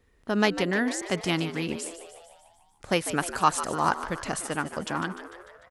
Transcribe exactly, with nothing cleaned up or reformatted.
But my dinners at Danny Reeves' place must cost a lot, protested Uncle John.